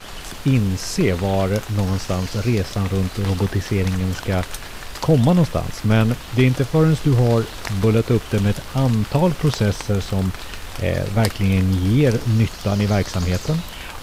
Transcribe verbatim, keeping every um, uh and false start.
inse var någonstans resan runt robotiseringen ska komma någonstans. Men det är inte förrän du har bullat upp det med ett antal processer som eh, verkligen ger nyttan i verksamheten